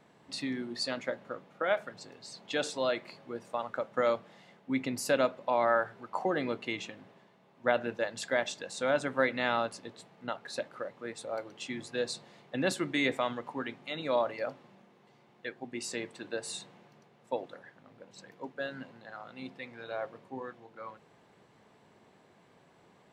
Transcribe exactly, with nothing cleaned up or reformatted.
to Soundtrack Pro preferences, just like with Final Cut Pro, we can set up our recording location rather than scratch this. So as of right now, it's, it's not set correctly, so I would choose this. And this would be if I'm recording any audio, it will be saved to this folder. And I'm going to say open, and now anything that I record will go in.